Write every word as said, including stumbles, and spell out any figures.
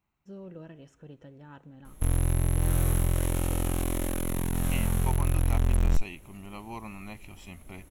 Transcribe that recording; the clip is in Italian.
L'ora riesco a ritagliarmela. E un po' quando capita, sai, col mio lavoro non è che ho sempre